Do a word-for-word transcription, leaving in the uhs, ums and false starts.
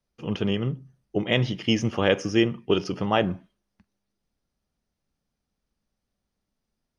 unternehmen, um ähnliche Krisen vorherzusehen oder zu vermeiden?